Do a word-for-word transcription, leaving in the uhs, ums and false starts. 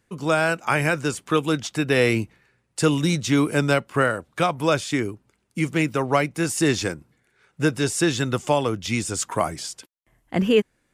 Glad I had this privilege today to lead you in that prayer. God bless you. You've made the right decision, the decision to follow Jesus Christ. And here